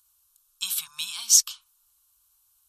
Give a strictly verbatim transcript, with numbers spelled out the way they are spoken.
efemerisk